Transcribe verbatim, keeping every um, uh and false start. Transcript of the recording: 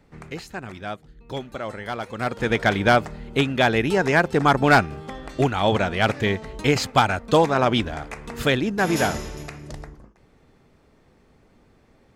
Esta Navidad, compra o regala con arte de calidad en Galería de Arte Marmorán. Una obra de arte es para toda la vida. ¡Feliz Navidad!